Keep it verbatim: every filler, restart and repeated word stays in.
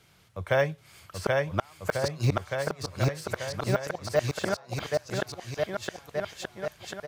Okay? Okay? Okay? Okay? Okay? You know, you know, you know, you know, you know,